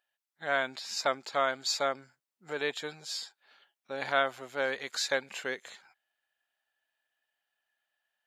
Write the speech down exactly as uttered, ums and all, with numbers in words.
And sometimes some religions, they have a very eccentric